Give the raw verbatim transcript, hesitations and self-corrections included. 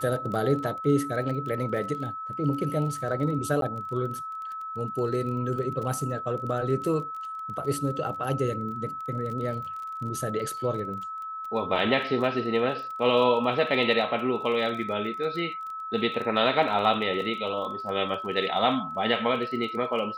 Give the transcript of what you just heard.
secara ke Bali, tapi sekarang lagi planning budget. Nah, tapi mungkin kan sekarang ini bisa lah ngumpulin ngumpulin dulu informasinya. Kalau ke Bali itu Pak Wisnu itu apa aja yang yang yang, yang bisa dieksplor gitu? Wah, banyak sih Mas di sini Mas. Kalau Masnya pengen jadi apa dulu? Kalau yang di Bali itu sih lebih terkenalnya kan alam ya. Jadi kalau misalnya Mas mau jadi alam, banyak banget di sini. Cuma kalau misalnya